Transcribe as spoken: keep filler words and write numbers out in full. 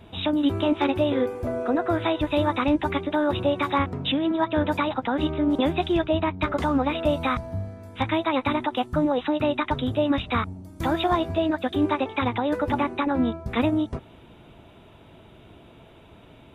一緒に立件されている。この交際女性はタレント活動をしていたが、周囲にはちょうど逮捕当日に入籍予定だったことを漏らしていた。酒井がやたらと結婚を急いでいたと聞いていました。当初は一定の貯金ができたらということだったのに、彼に、